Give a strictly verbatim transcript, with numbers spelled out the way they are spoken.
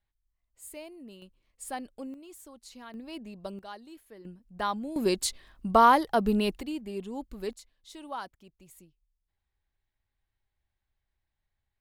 ਸੇਨ ਨੇ ਸੰਨ ਉੱਨੀ ਸੌ ਛਿਆਨਵੇਂ ਦੀ ਬੰਗਾਲੀ ਫ਼ਿਲਮ ਦਾਮੂ ਵਿੱਚ ਬਾਲ ਅਭਿਨੇਤਰੀ ਦੇ ਰੂਪ ਵਿੱਚ ਸ਼ੁਰੂਆਤ ਕੀਤੀ ਸੀ।